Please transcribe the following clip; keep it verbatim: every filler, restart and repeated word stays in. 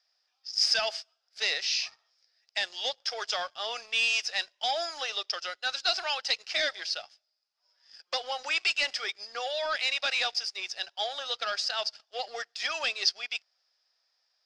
selfish and look towards our own needs and only look towards our... Now, there's nothing wrong with taking care of yourself. But when we begin to ignore anybody else's needs and only look at ourselves, what we're doing is we become